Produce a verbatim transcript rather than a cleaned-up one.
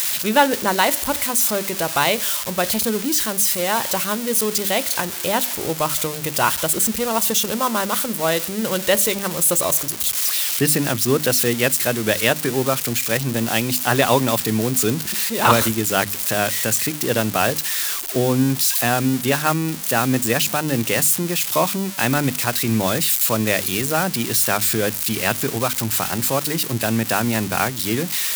Wir waren mit einer Live-Podcast-Folge dabei und bei Technologietransfer, da haben wir so direkt an Erdbeobachtungen gedacht. Das ist ein Thema, was wir schon immer mal machen wollten und deswegen haben wir uns das ausgesucht. Bisschen absurd, dass wir jetzt gerade über Erdbeobachtung sprechen, wenn eigentlich alle Augen auf dem Mond sind. Ja. Aber wie gesagt, da, das kriegt ihr dann bald. Und ähm, wir haben da mit sehr spannenden Gästen gesprochen. Einmal mit Katrin Molch von der E S A, die ist da für die Erdbeobachtung verantwortlich. Und dann mit Damian Bargiel